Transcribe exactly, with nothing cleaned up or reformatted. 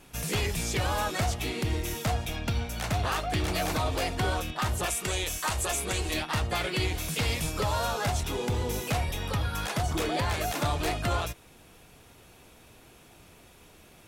Девчоночки, а ты мне в Новый год от сосны, от сосны мне оторви иголочку. Гуляет Новый год.